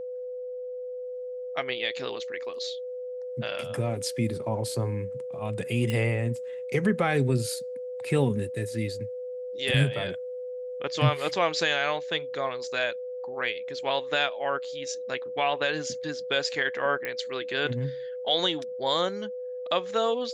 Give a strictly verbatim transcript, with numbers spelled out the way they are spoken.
I mean, yeah, Killer was pretty close. Uh, Godspeed is awesome. Uh, the eight hands, everybody was killing it that season. Yeah, everybody. yeah. That's why I'm, that's why I'm saying I don't think Gonen's that great, because while that arc, he's like, while that is his best character arc and it's really good, mm-hmm. only one of those